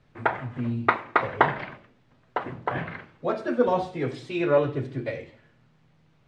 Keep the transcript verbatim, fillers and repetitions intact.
B A. Okay. What's the velocity of C relative to A?